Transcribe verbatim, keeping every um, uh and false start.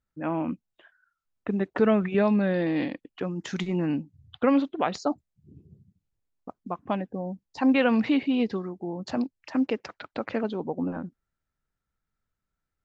근데 그런 위험을 좀 줄이는, 그러면서 또 맛있어. 막- 막판에 또 참기름 휘휘 두르고 참 참깨 탁탁탁 해가지고 먹으면